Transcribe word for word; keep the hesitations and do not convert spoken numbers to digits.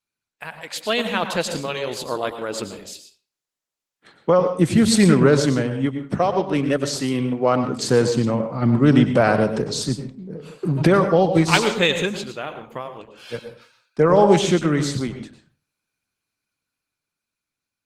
Explain how testimonials are like resumes. Well, if you've seen a resume, you've probably never seen one that says, you know, I'm really bad at this. It, they're always... I would pay attention to that one, probably. Yeah, they're always sugary sweet.